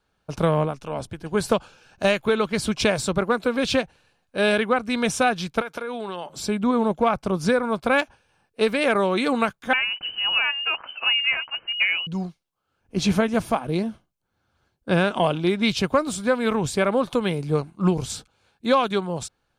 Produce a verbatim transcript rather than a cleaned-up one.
l'altro, l'altro ospite. Questo è quello che è successo. Per quanto invece eh, riguarda i messaggi, tre tre uno sei due uno quattro zero uno tre, è vero, io ho una ca... e ci fai gli affari? Eh, Olli dice: quando studiavo in Russia era molto meglio l'U R S S. Io odio Mosca.